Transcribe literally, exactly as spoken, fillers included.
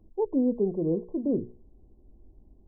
What do you think it is to be?